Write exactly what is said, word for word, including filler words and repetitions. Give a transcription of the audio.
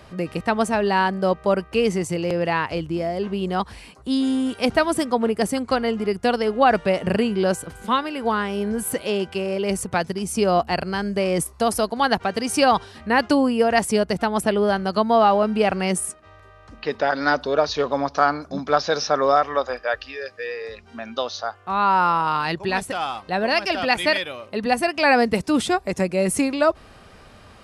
de qué estamos hablando, por qué se celebra el Día del Vino. Y estamos en comunicación con el director de Huarpe Riglos Family Wines, eh, que él es Patricio Hernández Toso. ¿Cómo andas, Patricio? Natu y Horacio te estamos saludando. ¿Cómo va? Buen viernes. ¿Qué tal, Natu, Horacio? ¿Cómo están? Un placer saludarlos desde aquí, desde Mendoza. Ah, el placer. La verdad que el placer, el placer claramente es tuyo, esto hay que decirlo.